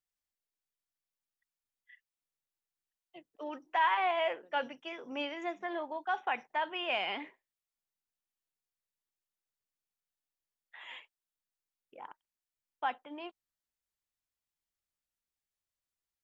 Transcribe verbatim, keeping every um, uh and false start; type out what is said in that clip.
टूटता है कभी कि मेरे जैसे लोगों का फटता भी है। या फटने